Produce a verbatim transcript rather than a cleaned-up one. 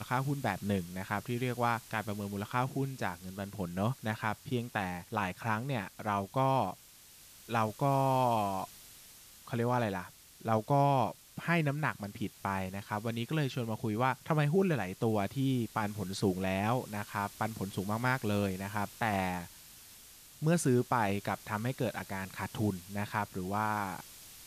มูลค่าหุ้นแบบหนึ่งนะครับที่เรียกว่าการประเมินมูลค่าหุ้นจากเงินปันผลเนาะนะครับเพียงแต่หลายครั้งเนี่ยเราก็เราก็เขาเรียกว่าอะไรล่ะเราก็ให้น้ำหนักมันผิดไปนะครับวันนี้ก็เลยชวนมาคุยว่าทำไมหุ้นหลายๆตัวที่ปันผลสูงแล้วนะครับปันผลสูงมากๆเลยนะครับแต่เมื่อซื้อไปกับทำให้เกิดอาการขาดทุนนะครับหรือว่า